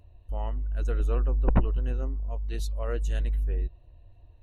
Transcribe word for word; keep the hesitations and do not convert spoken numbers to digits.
formed as a result of the Platonism of this orogenic phase.